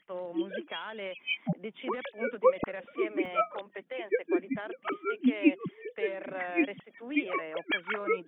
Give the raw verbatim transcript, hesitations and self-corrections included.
musicale decide appunto di mettere assieme competenze e qualità artistiche per restituire occasioni